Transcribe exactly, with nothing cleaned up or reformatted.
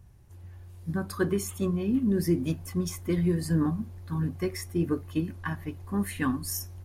Notre destinée nous est dite mystérieusement dans le texte évoqué avec confiance.